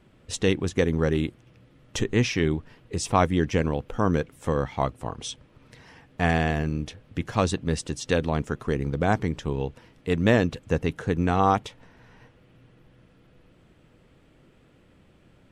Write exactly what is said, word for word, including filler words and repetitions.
the state was getting ready to issue its five-year general permit for hog farms. And because it missed its deadline for creating the mapping tool, it meant that they could not